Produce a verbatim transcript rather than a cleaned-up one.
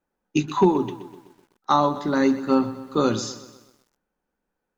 echoed out like a curse.